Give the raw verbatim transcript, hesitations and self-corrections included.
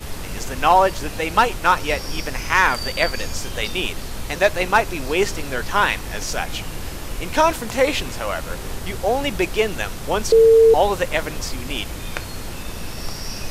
is the knowledge that they might not yet even have the evidence that they need, and that they might be wasting their time as such. In confrontations, however, you only begin them once you have all of the evidence you need.